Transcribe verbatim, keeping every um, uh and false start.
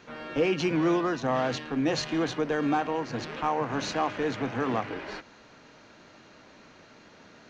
Aging rulers are as promiscuous with their medals as power herself is with her lovers.